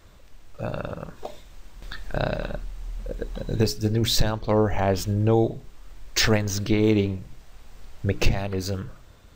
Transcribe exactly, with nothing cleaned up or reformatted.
uh, uh, this the new sampler has no transgating mechanism